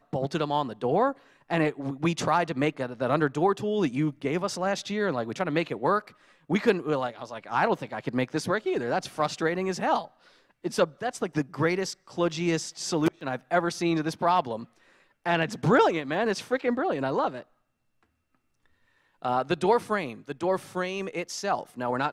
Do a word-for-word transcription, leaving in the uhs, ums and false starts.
bolted them on the door. And it, we tried to make a, that under door tool that you gave us last year, and like we tried to make it work. We couldn't, we were like, I was like, I don't think I could make this work either. That's frustrating as hell. It's a, that's like the greatest, kludgiest solution I've ever seen to this problem. And it's brilliant, man. It's freaking brilliant. I love it. Uh, the door frame, the door frame itself. Now, we're not